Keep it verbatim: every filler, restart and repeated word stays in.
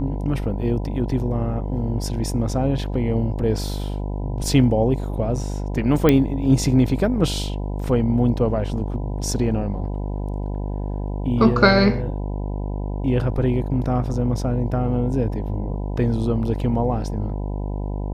Mas pronto, eu, eu tive lá um serviço de massagens que paguei um preço simbólico quase. Tipo, não foi insignificante, mas foi muito abaixo do que seria normal. E, ok. Uh, e a rapariga que me estava a fazer massagem estava a dizer, tipo, tens os ombros aqui uma lástima.